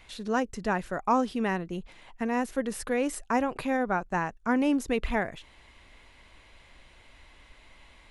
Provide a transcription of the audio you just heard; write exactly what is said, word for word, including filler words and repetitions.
should like to die for all humanity, and as for disgrace, I don't care about that. Our names may perish.